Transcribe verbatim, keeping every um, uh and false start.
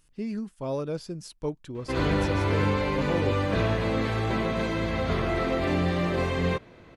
he who followed us and spoke to us against us. Behold,